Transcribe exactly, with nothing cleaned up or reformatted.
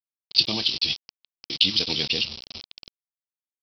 C'est pas moi qui l'ai tué. Qui vous a conduit un piège?